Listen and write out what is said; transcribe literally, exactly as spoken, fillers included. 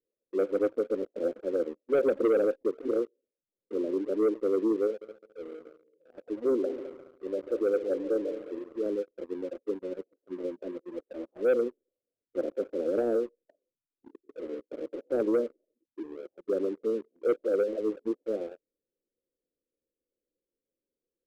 los derechos de los trabajadores. No es la primera vez que ocurre que el Ayuntamiento de Vigo eh, acumula una serie de condenas judiciales por vulneración de derechos fundamentales de los trabajadores, por acoso laboral, eh, por represalia, y efectivamente esto ha dado incluso a